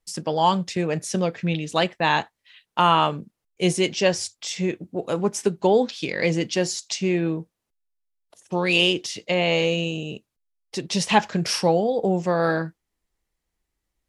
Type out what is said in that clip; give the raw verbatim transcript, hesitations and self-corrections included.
to belong to and similar communities like that. Um, is it just to, what's the goal here? Is it just to create a, to just have control over